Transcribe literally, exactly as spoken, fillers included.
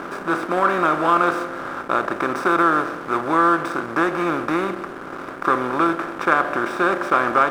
This morning I want us uh, to consider the words digging deep from Luke chapter six. I invite